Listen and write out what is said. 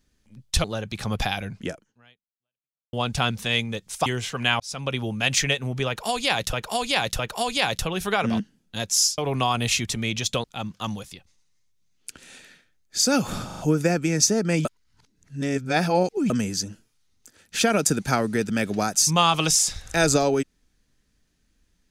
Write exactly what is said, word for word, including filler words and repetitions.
to let it become a pattern. Yeah. Right. One-time thing that five years from now, somebody will mention it and we'll be like, oh, yeah, I t- like, oh, yeah, I t- like, oh, yeah, I totally forgot mm-hmm. about it. That's a total non-issue to me. Just don't, I'm, I'm with you. So, with that being said, man, that all amazing. Shout out to the power grid, the megawatts. Marvelous. As always.